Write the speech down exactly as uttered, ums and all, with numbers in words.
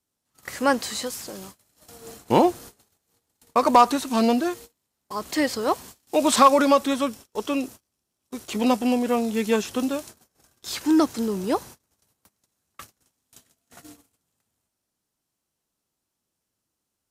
그만두셨어요. 어? 아까 마트에서 봤는데? 마트에서요? 어, 그 사거리 마트에서 어떤 그 기분 나쁜 놈이랑 얘기하시던데? 기분 나쁜 놈이요?